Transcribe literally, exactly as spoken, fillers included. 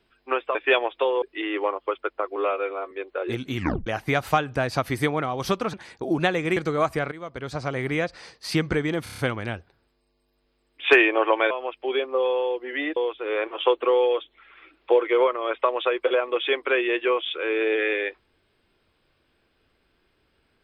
no estábamos todos y bueno, fue espectacular el ambiente allí. Y, y le hacía falta esa afición. Bueno, a vosotros una alegría que va hacia arriba, pero esas alegrías siempre vienen fenomenal. Sí, nos lo merecemos pudiendo vivir eh, nosotros, porque bueno, estamos ahí peleando siempre y ellos... Eh,